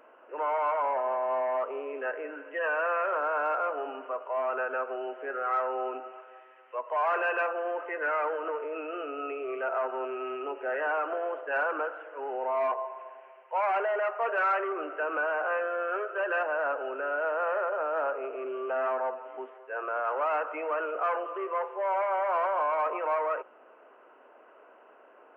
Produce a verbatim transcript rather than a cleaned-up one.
إسرائيل إذ جاءهم فقال له فرعون فقال له فرعون إني لأظنك يا موسى مسحورا قال لقد علمت ما أنزل هؤلاء إلا رب السماوات والأرض بصائر